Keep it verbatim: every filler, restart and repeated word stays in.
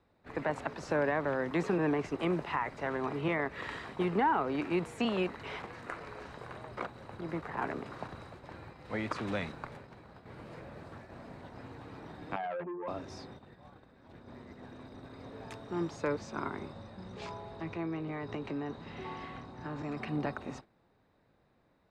The best episode ever, or do something that makes an impact to everyone here, you'd know, you, you'd see, you'd, you'd be proud of me. Well, you're too late. I already was. I'm so sorry. I came in here thinking that I was gonna conduct this